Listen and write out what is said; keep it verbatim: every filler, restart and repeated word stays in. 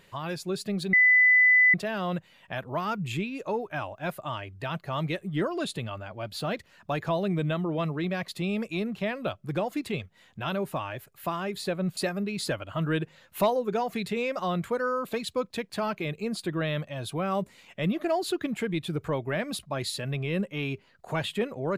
Hottest listings in town at rob golf i dot com. Get your listing on that website by calling the number one RE/MAX team in Canada, the Golfi team, nine oh five, five seven seven, seven hundred. Follow the Golfi team on Twitter, Facebook, TikTok, and Instagram as well. And you can also contribute to the programs by sending in a question or a